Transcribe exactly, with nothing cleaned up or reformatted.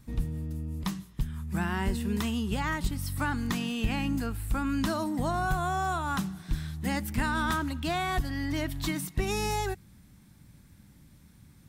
Rise from the ashes, from the anger, from the war. Let's come together, lift your spirit.